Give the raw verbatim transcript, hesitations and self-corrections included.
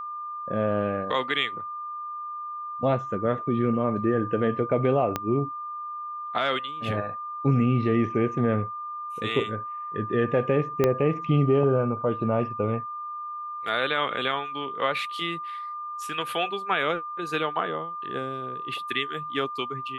É, Qual gringo? nossa, agora fugiu o nome dele. Também tem o cabelo azul. Ah, é o Ninja? É, o Ninja, isso, esse mesmo. Eu co- Sim. ele, ele tem até, tem até skin dele, né, no Fortnite também. Ah, ele é, ele é um do. Eu acho que, se não for um dos maiores, ele é o maior é, streamer e youtuber de